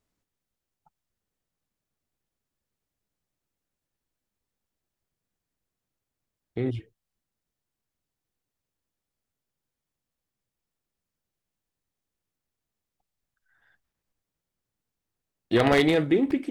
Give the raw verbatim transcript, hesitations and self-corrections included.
Entendi. E é uma ilhinha bem